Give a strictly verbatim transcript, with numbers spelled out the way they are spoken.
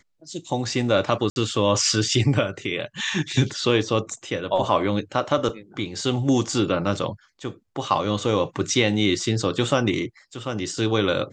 是空心的，它不是说实心的铁，所以说铁的不好用。它它的柄是木质的那种，就不好用，所以我不建议新手。就算你就算你是为了